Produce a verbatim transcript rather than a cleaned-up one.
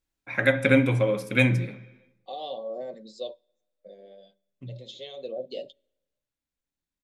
حاجات ترند وخلاص، ترند يعني. اه يعني بالظبط. آه، لكن شيرين عبد الوهاب دي